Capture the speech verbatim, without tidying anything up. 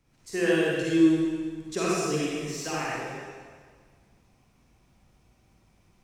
to do justly in his sight.